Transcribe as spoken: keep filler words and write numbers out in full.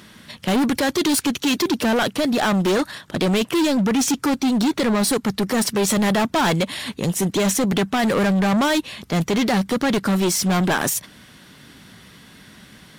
Kayu berkata dos ketika itu digalakkan diambil pada mereka yang berisiko tinggi, termasuk petugas barisan hadapan yang sentiasa berdepan orang ramai dan terdedah kepada covid sembilan belas.